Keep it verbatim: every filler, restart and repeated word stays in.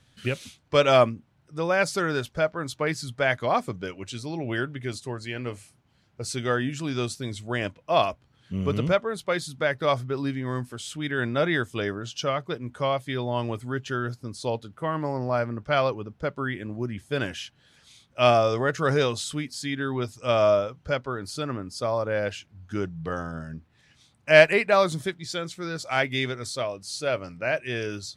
Yep. But um, the last third of this pepper and spices back off a bit, which is a little weird because towards the end of a cigar, usually those things ramp up. Mm-hmm. But the pepper and spices backed off a bit, leaving room for sweeter and nuttier flavors. Chocolate and coffee, along with rich earth and salted caramel, enliven the palate with a peppery and woody finish. Uh, the Retrohale sweet cedar with uh, pepper and cinnamon, solid ash, good burn. At eight dollars and fifty cents for this, I gave it a solid seven. That is